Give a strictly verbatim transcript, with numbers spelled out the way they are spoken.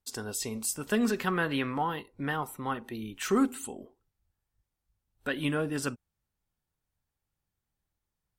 in a sense. The things that come out of your mi- mouth might be truthful, but you know there's a